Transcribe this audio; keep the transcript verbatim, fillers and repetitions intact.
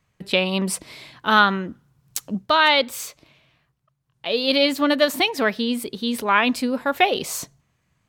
James. Um, but it is one of those things where he's he's lying to her face.